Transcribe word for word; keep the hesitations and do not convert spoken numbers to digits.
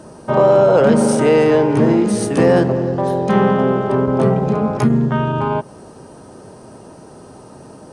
Рассеянный свет.